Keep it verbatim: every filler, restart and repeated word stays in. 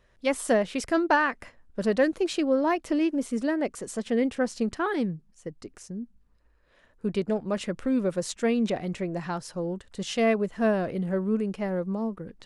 Yes, sir, she's come back, but I don't think she will like to leave Missus Lennox at such an interesting time, said Dixon, who did not much approve of a stranger entering the household to share with her in her ruling care of Margaret.